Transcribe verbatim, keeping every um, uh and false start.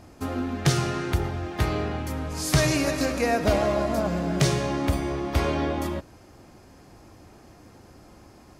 Say it together.